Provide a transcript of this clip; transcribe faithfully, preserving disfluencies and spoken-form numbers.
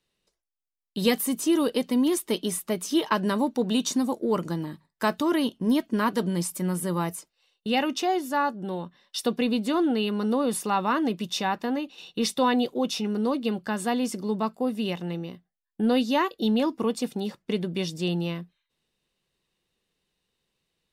Я цитирую это место из статьи одного публичного органа, который нет надобности называть. Я ручаюсь за одно, что приведенные мною слова напечатаны и что они очень многим казались глубоко верными. Но я имел против них предубеждения.